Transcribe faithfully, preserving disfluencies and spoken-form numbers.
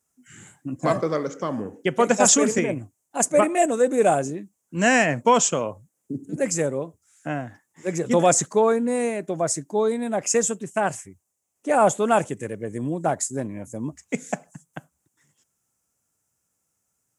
Πάρτε τα λεφτά μου. Και πότε θα σου έρθει? Ας περιμένω, δεν πειράζει. Ναι, πόσο? Δεν ξέρω. Ε. Δεν ξέρω. Το, βασικό είναι, το βασικό είναι να ξέρεις ότι θα έρθει. Και ας τον άρχεται, ρε παιδί μου. Εντάξει, δεν είναι θέμα.